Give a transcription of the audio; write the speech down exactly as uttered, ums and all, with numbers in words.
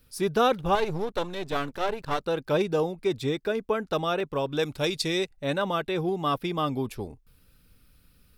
સિદ્ધાર્થભાઈ હું તમને જાણકારી ખાતર કહી દઉં કે જે કંઈ પણ તમારે પ્રોબ્લેમ થઈ છે એના માટે હું માફી માંગુ છું.